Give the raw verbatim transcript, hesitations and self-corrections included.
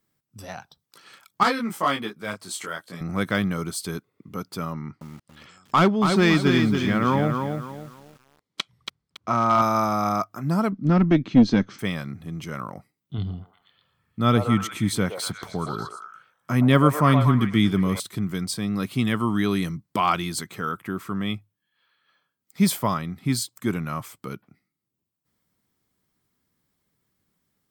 that. I didn't find it that distracting. Like, I noticed it, but um, I will I say will that say in that general, in general uh, I'm not a not a big Cusack fan in general. Mm-hmm. Not, not a huge Cusack supporter. supporter. I, I never, never find him to be the most convincing. Like, he never really embodies a character for me. He's fine. He's good enough, but